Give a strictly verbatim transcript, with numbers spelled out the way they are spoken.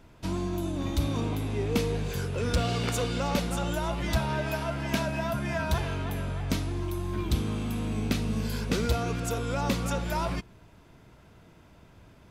Love to love to love ya, love ya, love ya. Love to love to love ya.